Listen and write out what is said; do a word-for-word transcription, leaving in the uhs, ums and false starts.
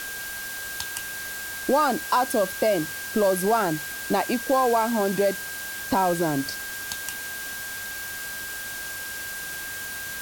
one out of ten plus one na equal one hundred thousand.